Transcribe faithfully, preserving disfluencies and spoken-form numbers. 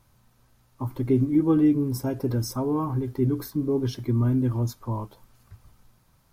Auf der gegenüberliegenden Seite der Sauer liegt die luxemburgische Gemeinde Rosport.